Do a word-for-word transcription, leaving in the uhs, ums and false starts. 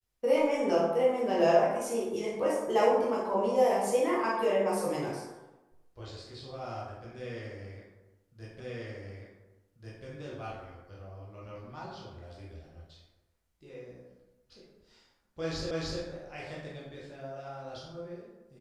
Tremendo, tremendo, la verdad que sí. Y después, la última comida de la cena, ¿a qué hora es más o menos? Pues es que eso va, depende, depende, depende del barrio, pero lo normal sobre las diez de la noche. diez, sí. Puede ser, puede ser, hay gente que empieza a las nueve